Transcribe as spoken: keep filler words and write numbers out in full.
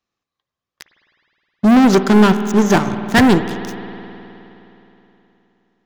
Музыка нас связала, заметите?